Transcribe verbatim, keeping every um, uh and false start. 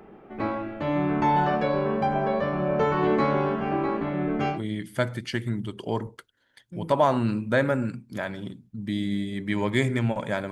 و فاكت تشيكينج دوت اورج. وطبعا دايما يعني بي بيواجهني م- يعني